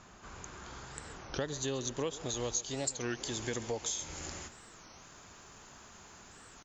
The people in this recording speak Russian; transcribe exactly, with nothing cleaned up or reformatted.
Как сделать сброс на заводские настройки Sberbox?